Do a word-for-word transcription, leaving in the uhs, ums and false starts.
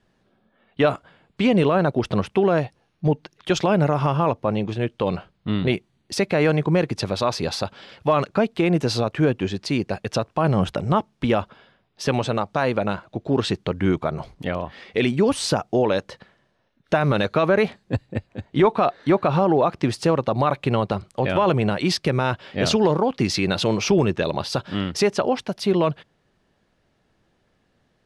Ja pieni lainakustannus tulee, mutta jos lainaraha on halpaa niin kuin se nyt on, mm. niin sekä ei ole niin kuin merkitsevässä asiassa, vaan kaikkein eniten sä saat hyötyä sit siitä, että sä oot painanut sitä nappia semmoisena päivänä, kun kurssit on dyykannut. Joo. Eli jos sä olet tämmöinen kaveri, joka, joka haluaa aktiivisesti seurata markkinoita, oot Joo. valmiina iskemään Joo. ja sulla on roti siinä sun suunnitelmassa. Mm. Se, että sä ostat silloin